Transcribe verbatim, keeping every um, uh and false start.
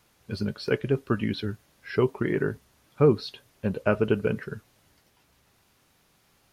is an executive producer, show creator, host, and avid adventurer.